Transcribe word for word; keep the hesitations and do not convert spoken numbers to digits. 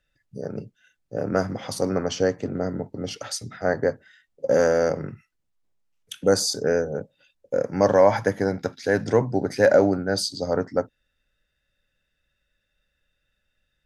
يعني آه، مهما حصلنا مشاكل، مهما كناش أحسن حاجة. آم، بس آه، آه، مرة واحدة كده أنت بتلاقي دروب، وبتلاقي أول ناس ظهرت لك.